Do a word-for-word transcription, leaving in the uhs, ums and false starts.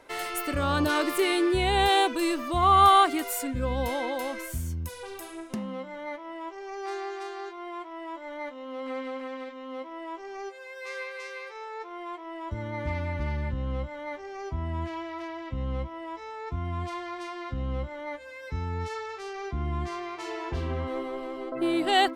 Страна, где не бывает слез. И